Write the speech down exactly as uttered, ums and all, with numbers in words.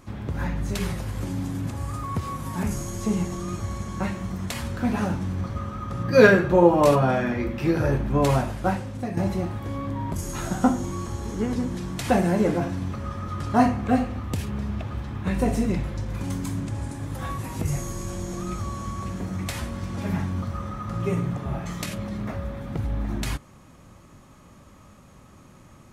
来这边，来这边，来，快打了 ，Good boy，Good boy， 来再拿一点，再拿一点吧，来来，来再吃一点，再吃一点，看看 ，Good boy。